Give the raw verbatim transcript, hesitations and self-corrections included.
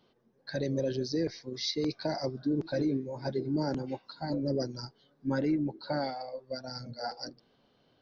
Karemera Joseph, Sheikh Abdul Karim Harerimana, Mukantabana Marie, Mukabaranga Anne.